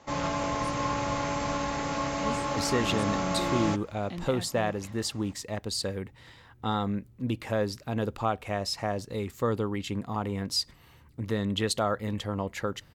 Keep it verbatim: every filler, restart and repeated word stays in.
decision to uh, post that as this week's episode um, because I know the podcast has a further reaching audience than just our internal church